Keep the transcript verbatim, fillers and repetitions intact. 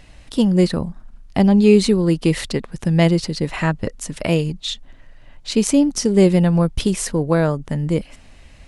Being little and unusually gifted with the meditative habits of age, she seemed to live in a more peaceful world than this.